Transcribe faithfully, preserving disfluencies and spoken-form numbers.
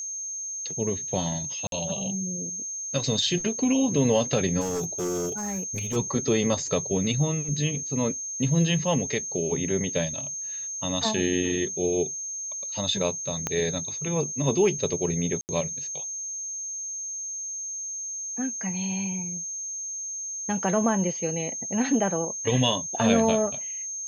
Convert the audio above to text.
トルファン、はあ。い。なんかそのシルクロードのあたりのこうはい。魅力といいますか、こう日本人、その日本人ファンも結構いるみたいなはい。話を、話があったんで、なんかそれは、なんかどういったところに魅力があるんですか？なんかね、なんかロマンですよね。なんだろロマン。う。あはいはいの、はい。